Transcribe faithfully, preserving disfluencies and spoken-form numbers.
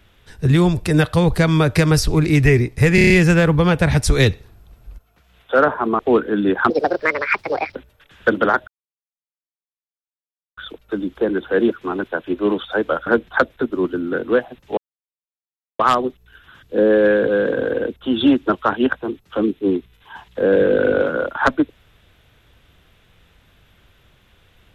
اليوم كنلقاو كمسؤول اداري، هذه زاد ربما طرحت سؤال. صراحه معقول اللي مبروك معنا مع حتى واحد، بل بالعكس اللي كان الفريق معناتها في ظروف صعيبه حتى تدروا للواحد وعاود أه كي جيت نلقاه يختم فهمتني. أه حبيت